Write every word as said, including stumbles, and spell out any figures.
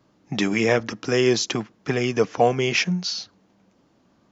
Do we have the players to play the formations?